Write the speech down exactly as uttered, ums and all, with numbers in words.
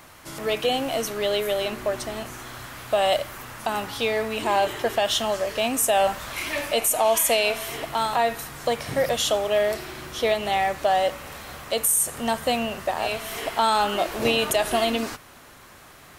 Rigging is really, really important, but um, here we have professional rigging, so it's all safe. Um, I've like hurt a shoulder here and there, but it's nothing bad. Um, we definitely